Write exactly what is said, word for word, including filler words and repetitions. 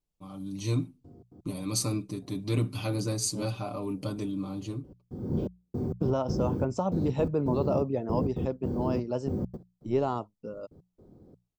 مع الجيم؟ يعني مثلا ت- تتدرب بحاجة زي السباحة أو البادل مع الجيم؟ لا صراحة كان صاحبي بيحب الموضوع ده قوي، يعني هو بيحب ان هو ي- لازم يلعب